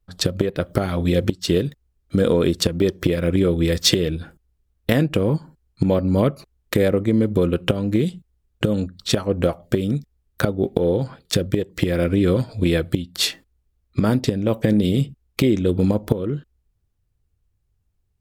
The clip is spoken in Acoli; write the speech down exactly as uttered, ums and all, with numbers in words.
cabit apar wi abicel me o i cabit pyera aryo wi acel. Ento mot mot kerogi me bolo tonggi dong cako dok piny ka gu o cabit pyera aryo wi abic. Man tyen lokke ni ki ilobo mapol